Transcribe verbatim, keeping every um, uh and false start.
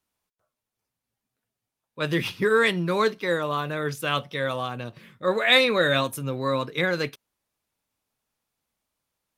Whether you're in North Carolina or South Carolina or anywhere else in the world, enter the